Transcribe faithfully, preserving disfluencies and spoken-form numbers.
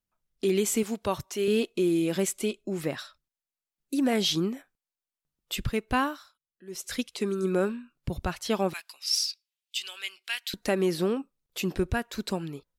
et laissez-vous porter et restez ouvert. Imagine, tu prépares le strict minimum pour partir en vacances. Tu n'emmènes pas toute ta maison, tu ne peux pas tout emmener.